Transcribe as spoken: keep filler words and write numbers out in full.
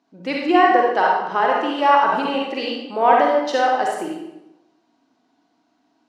दिव्या दत्ता भारतीया अभिनेत्री, मॉडल् च अस्ति।